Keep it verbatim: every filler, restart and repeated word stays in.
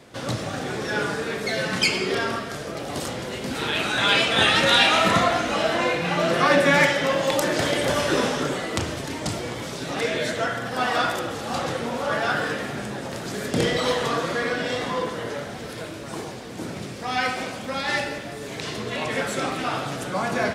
Contact.